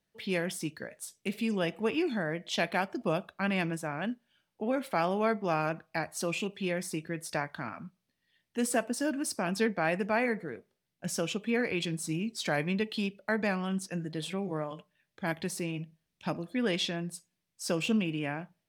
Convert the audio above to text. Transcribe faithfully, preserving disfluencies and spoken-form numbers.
P R Secrets. If you like what you heard, check out the book on Amazon or follow our blog at social p r secrets dot com. This episode was sponsored by The Buyer Group, a social P R agency striving to keep our balance in the digital world, practicing public relations, social media,